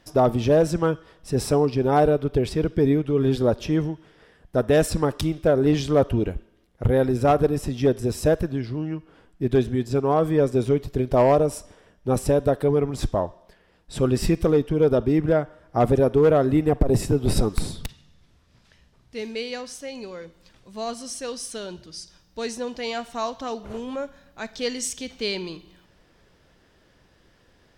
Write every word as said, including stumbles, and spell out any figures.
da vigésima sessão ordinária do terceiro período legislativo da décima quinta legislatura, realizada nesse dia dezessete de junho de dois mil e dezenove, às dezoito e trinta horas, na sede da Câmara Municipal. Solicita a leitura da Bíblia a vereadora Aline Aparecida dos Santos. Temei ao Senhor, vós os seus santos, pois não tenha falta alguma aqueles que temem.